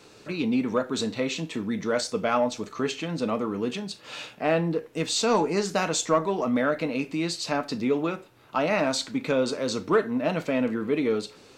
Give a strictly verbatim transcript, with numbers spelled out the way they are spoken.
in need of representation to redress the balance with Christians and other religions? And if so, is that a struggle American atheists have to deal with? I ask because as a Briton and a fan of your videos,